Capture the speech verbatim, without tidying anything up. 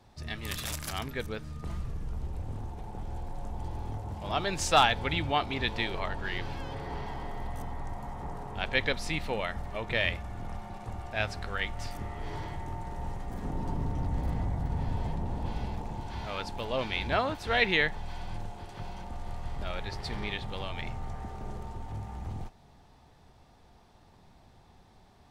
Ammunition. No, I'm good with. Well, I'm inside. What do you want me to do, Hargreave? I picked up C four. Okay. That's great. Oh, it's below me. No, it's right here. No, it is two meters below me.